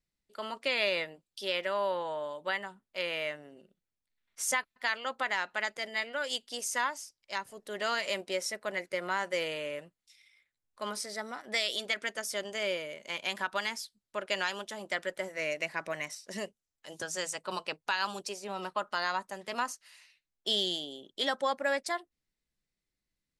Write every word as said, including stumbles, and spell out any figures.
Como que quiero, bueno, em, sacarlo para, para tenerlo y quizás a futuro empiece con el tema de, ¿cómo se llama? De interpretación de, en, en japonés, porque no hay muchos intérpretes de, de japonés. Entonces es como que paga muchísimo mejor, paga bastante más y, y lo puedo aprovechar.